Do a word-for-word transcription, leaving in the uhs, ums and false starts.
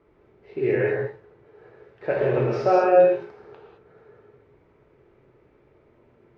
here. Cut in on the side.